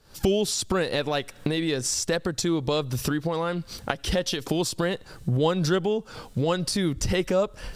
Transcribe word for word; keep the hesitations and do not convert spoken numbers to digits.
full sprint at like maybe a step or two above the three-point line. I catch it full sprint, one dribble, one, two, take up,